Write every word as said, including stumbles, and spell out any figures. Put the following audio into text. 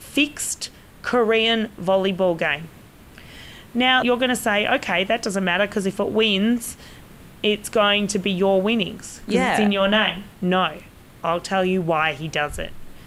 fixed Korean volleyball game. Now, you're going to say, okay, that doesn't matter because if it wins, it's going to be your winnings because yeah. it's in your name. No, I'll tell you why he does it.